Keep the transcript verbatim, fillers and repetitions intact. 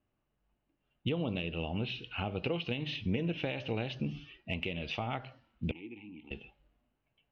Jonge Nederlanners hawwe trochstreens minder fêste lesten en kinne it faak breder hingje litte.